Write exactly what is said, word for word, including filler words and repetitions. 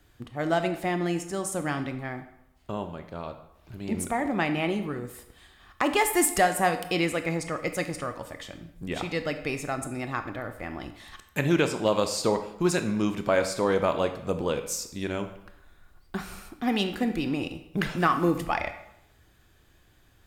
her loving family still surrounding her. Oh my God. I mean, inspired by my nanny Ruth. I guess this does have, it is like a histor- it's like historical fiction. Yeah. She did like base it on something that happened to her family. And who doesn't love a story? Who isn't moved by a story about like the Blitz, you know? I mean, couldn't be me. Not moved by it.